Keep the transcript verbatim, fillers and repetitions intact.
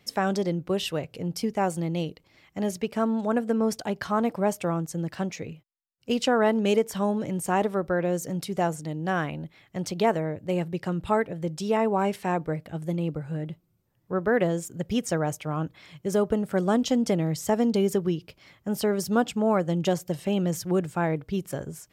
It's founded in Bushwick in two thousand eight and has become one of the most iconic restaurants in the country. H R N made its home inside of Roberta's in two thousand nine, and together they have become part of the D I Y fabric of the neighborhood. Roberta's, the pizza restaurant, is open for lunch and dinner seven days a week and serves much more than just the famous wood-fired pizzas.